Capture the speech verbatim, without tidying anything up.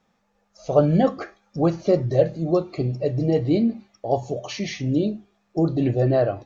Ffɣen akk wat taddart iwakken ad nadin ɣef uqcic-nni ur d-nban ara.